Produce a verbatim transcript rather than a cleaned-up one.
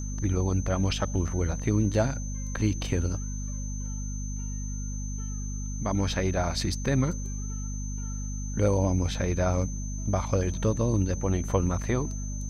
y luego entramos a configuración ya, clic izquierdo. Vamos a ir a sistema, luego vamos a ir a abajo del todo donde pone información,